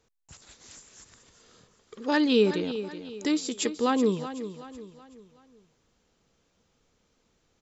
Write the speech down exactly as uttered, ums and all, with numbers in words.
валерия тысяча планет